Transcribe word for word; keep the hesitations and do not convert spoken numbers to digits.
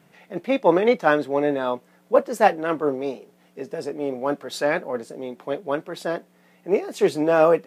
And people many times want to know, what does that number mean? Is, does it mean one percent or does it mean zero point one percent? And the answer is no, it,